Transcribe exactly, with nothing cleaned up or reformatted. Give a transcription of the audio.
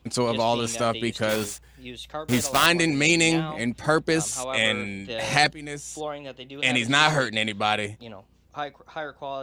So of all this stuff because he's finding meaning now, and purpose um, however, and happiness, that they do and he's not hurting anybody. You know, high, higher quality.